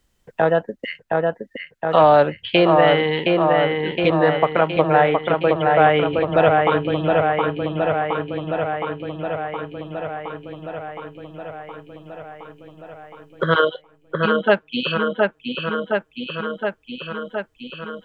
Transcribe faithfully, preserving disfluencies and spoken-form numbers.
हो जाते थे हो जाते थे हो जाते और थे खेल और में खेल और में खेल में और पकड़म खेल में पकड़ाई पकड़म छुपन पकड़ाई छुपाई बर्फ पकड़ाई पानी बर्फ बर्फ पानी पानी बर्फ बर्फ पानी बर्फ पानी बर्फ पानी हाँ इन सब की इन सब की इन सब की इन सब की इन सब की